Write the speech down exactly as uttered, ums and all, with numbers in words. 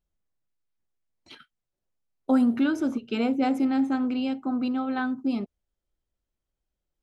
O incluso si quieres se hace una sangría con vino blanco y